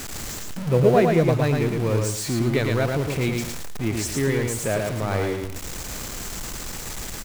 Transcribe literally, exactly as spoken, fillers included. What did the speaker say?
The whole idea behind it was to, again, replicate the experience that my